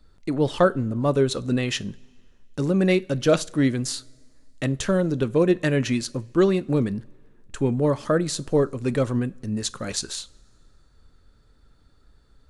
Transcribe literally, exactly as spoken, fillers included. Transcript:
It will hearten the mothers of the nation, eliminate a just grievance, and turn the devoted energies of brilliant women to a more hearty support of the government in this crisis.